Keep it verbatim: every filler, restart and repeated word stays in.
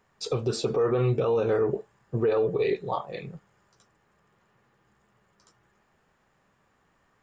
of the Suburban Bel-Air railway line.